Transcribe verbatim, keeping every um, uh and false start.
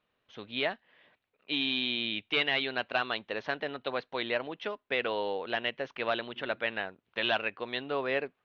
su guía. Y tiene ahí una trama interesante, no te voy a spoilear mucho, pero la neta es que vale mucho la pena. Te la recomiendo ver